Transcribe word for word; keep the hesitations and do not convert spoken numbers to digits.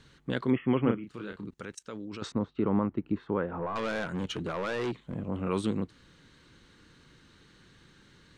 My ako my si môžeme vytvoriť akoby predstavu úžasnosti romantiky v svojej hlave a niečo ďalej, môžeme rozvinúť